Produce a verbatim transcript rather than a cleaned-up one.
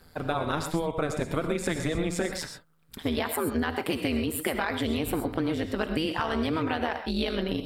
Dal na stôl presne tvrdý sex, jemný sex? Ja som na takej tej miske váh, že nie som úplne že tvrdý, ale nemám rada jemný.